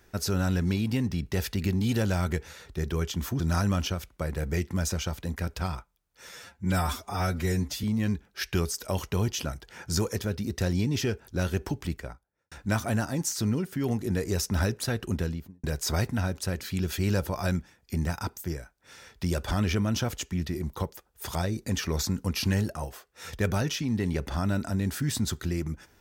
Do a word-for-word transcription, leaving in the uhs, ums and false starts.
Nationale Medien die deftige Niederlage der deutschen Fußballnationalmannschaft bei der Weltmeisterschaft in Katar. Nach Argentinien stürzt auch Deutschland, so etwa die italienische La Repubblica. Nach einer eins zu null Führung in der ersten Halbzeit unterliefen in der zweiten Halbzeit viele Fehler, vor allem in der Abwehr. Die japanische Mannschaft spielte im Kopf frei, entschlossen und schnell auf. Der Ball schien den Japanern an den Füßen zu kleben.